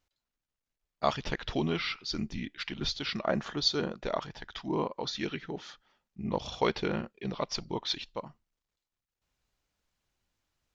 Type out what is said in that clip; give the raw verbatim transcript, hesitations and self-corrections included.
Architektonisch sind die stilistischen Einflüsse der Architektur aus Jerichow noch heute in Ratzeburg sichtbar.